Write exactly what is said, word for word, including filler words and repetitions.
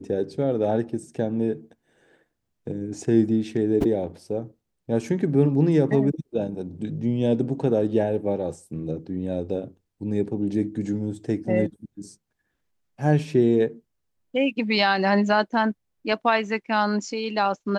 ihtiyaç var da herkes kendi e, sevdiği şeyleri yapsa. Ya çünkü bunu, bunu Evet. yapabiliriz yani. Dü- Dünyada bu kadar yer var aslında. Dünyada bunu yapabilecek gücümüz, Evet. teknolojimiz, her şeye. Şey gibi yani hani zaten yapay zekanın şeyiyle aslında